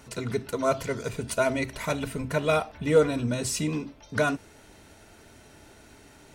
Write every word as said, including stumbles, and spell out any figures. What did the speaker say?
القطمات ربع فصامي كتحلف كلا ليونيل ميسين غان